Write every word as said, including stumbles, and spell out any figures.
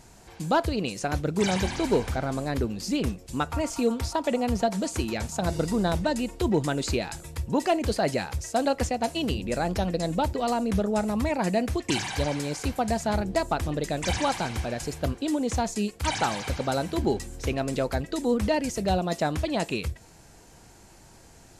Batu ini sangat berguna untuk tubuh karena mengandung zinc, magnesium, sampai dengan zat besi yang sangat berguna bagi tubuh manusia. Bukan itu saja, sandal kesehatan ini dirancang dengan batu alami berwarna merah dan putih yang mempunyai sifat dasar dapat memberikan kekuatan pada sistem imunisasi atau kekebalan tubuh, sehingga menjauhkan tubuh dari segala macam penyakit.